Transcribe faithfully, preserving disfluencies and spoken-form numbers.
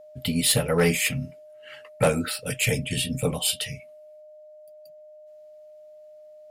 deceleration. Both are changes in velocity.